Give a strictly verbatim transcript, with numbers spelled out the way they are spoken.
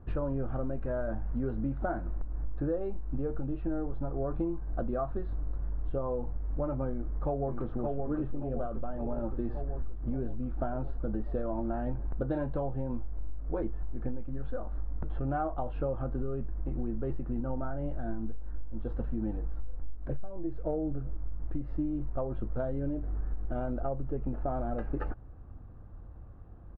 showing you how to make a U S B fan. Today the air conditioner was not working at the office, so one of my co-workers was co really thinking about buying one of these U S B fans that they sell online, but then I told him, wait, you can make it yourself. So now I'll show how to do it with basically no money and in just a few minutes. I found this old P C power supply unit and I'll be taking the fan out of it.